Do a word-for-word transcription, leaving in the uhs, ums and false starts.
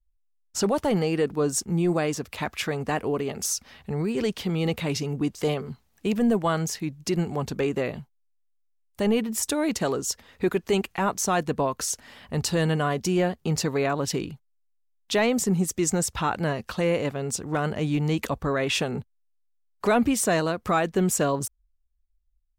So what they needed was new ways of capturing that audience and really communicating with them, even the ones who didn't want to be there. They needed storytellers who could think outside the box and turn an idea into reality. James and his business partner, Claire Evans, run a unique operation. Grumpy Sailor pride themselves